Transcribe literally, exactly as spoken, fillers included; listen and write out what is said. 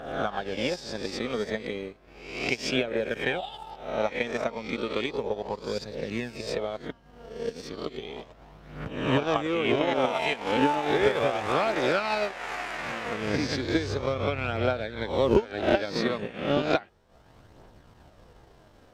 la mayoría, sesenta y seis, nos decían que, que sí habría tercero. La gente está con Tito Tolito, un poco por toda esa experiencia, se va a hacer. Es decir, que yo no digo, yo, que está haciendo, ¿eh? Yo no digo barbaridad. Si ustedes se ponen a hablar ahí mejor de la inmigración.